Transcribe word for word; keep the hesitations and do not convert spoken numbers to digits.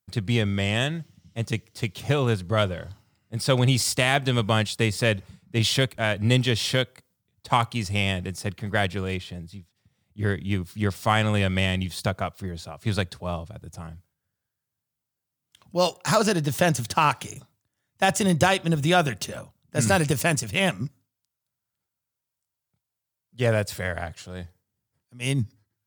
to be a man and to, to kill his brother. And so when he stabbed him a bunch, they said they shook uh, Ninja shook Taki's hand and said, "Congratulations, you've you're you've you're finally a man. You've stuck up for yourself." He was like twelve at the time. Well, how is it a defense of Taki? That's an indictment of the other two. That's mm. not a defense of him. Yeah, that's fair, actually. I mean,